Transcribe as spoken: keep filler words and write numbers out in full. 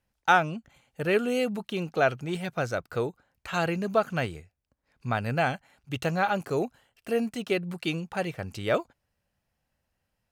आं railway booking क्लार्कनि हेफाजाबखौ थारैनो बाख्नायो, मानोना बिथाङा आंखौ ट्रेन टिकेट बुकिं फारिखान्थियाव